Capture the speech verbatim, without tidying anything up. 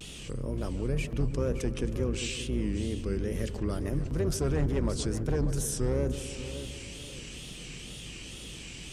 Oglamures, după Techerghel și băile herculane, vrem să reînviem acest brand, să